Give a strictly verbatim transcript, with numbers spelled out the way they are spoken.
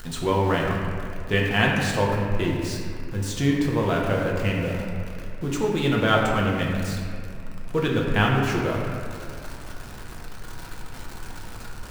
and swirl round. Then add the stock and peas, and stew till the latter are tender, which will be in about twenty minutes. Put in the pounded sugar,